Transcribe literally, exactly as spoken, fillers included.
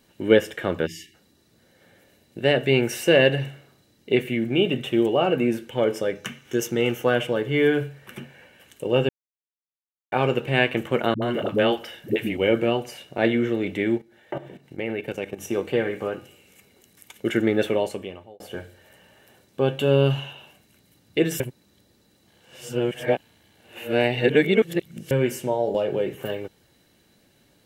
wrist compass. That being said, if you needed to, a lot of these parts, like this main flashlight here, the leather out of the pack and put on a belt, if you wear belts. I usually do, mainly because I conceal carry, but which would mean this would also be in a holster. But uh, it is so very small, lightweight thing.